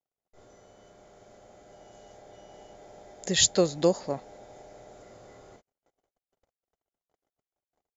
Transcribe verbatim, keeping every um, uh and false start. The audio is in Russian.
ты что сдохла